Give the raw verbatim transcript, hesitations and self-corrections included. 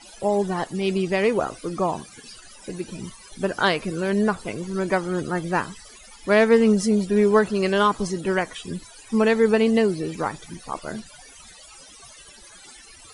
"All that may be very well for Gauls," said the king, "but I can learn nothing from a government like that, where everything seems to be working in an opposite direction from what everybody knows is right and proper."